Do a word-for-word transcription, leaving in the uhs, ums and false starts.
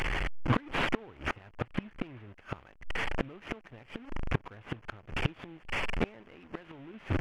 Great stories have a few things in common: emotional connection, progressive complications, and a resolution